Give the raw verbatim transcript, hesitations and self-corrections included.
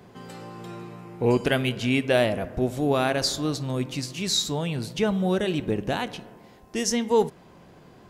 Outra medida era povoar as suas noites de sonhos de amor à liberdade, desenvolver